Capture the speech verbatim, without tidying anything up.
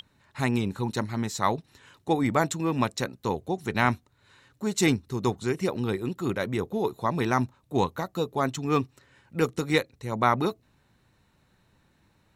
hai nghìn không trăm hai mươi sáu của Ủy ban Trung ương Mặt trận Tổ quốc Việt Nam. Quy trình, thủ tục giới thiệu người ứng cử đại biểu Quốc hội khóa mười lăm của các cơ quan trung ương được thực hiện theo ba bước.